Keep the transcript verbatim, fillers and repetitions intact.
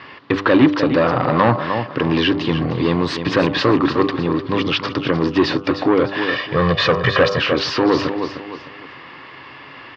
Эвкалипта, да, оно принадлежит ему. Я ему специально писал и говорю, вот мне вот нужно что-то прямо здесь вот такое. И он написал прекраснейшее соло.